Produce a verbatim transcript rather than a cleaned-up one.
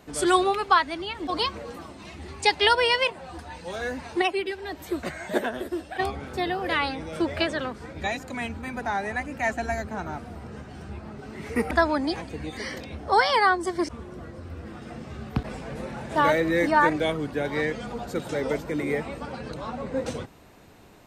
Slow mo में बातें नहीं है, हो गया? चक लो भैया फिर, मैं वीडियो बनाती हूँ। तो चलो उड़ाए, फूक के चलो। गाइस कमेंट में बता देना कि कैसा लगा खाना आपको। पता वो नहीं। ओए आराम से फिर। गाइस ये गंगा हुज्जा के सब्सक्राइबर्स के लिए